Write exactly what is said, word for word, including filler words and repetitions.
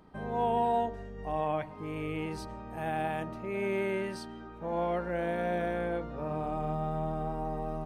All are his and his forever.